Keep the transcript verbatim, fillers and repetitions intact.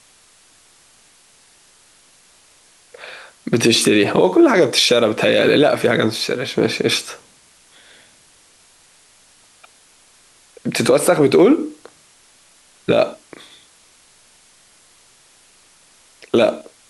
بتشتريها؟ هو كل حاجة بتشتري بتهيألي، لا في حاجة ما بتشتريش. ماشي قشطة. بتتوسخ بتقول؟ لا. لا.